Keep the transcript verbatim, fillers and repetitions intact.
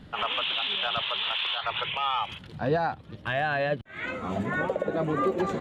Dapat dapat dapat dapat mam. Ayah, ayah, ayah. Kita butuh